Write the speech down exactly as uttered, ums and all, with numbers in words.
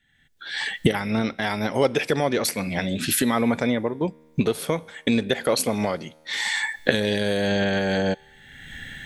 يعني أنا- يعني هو الضحك معدي اصلا، يعني في في معلومه تانية برضو نضيفها، ان الضحك اصلا معدي. آه،